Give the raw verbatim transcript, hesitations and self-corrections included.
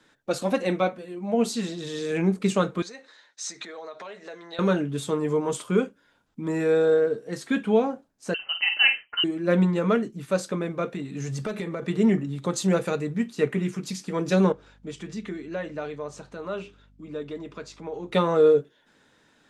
Parce qu'en fait, Mbappé moi aussi, j'ai j'ai une autre question à te poser, c'est qu'on a parlé de Lamine Yamal, de son niveau monstrueux, mais heu, est-ce que toi, ça que Lamine Yamal, il fasse comme Mbappé? Je dis pas que Mbappé, il est nul, il continue à faire des buts, il y a que les footix qui vont te dire non. Mais je te dis que là, il arrive à un certain âge où il a gagné pratiquement aucun, heu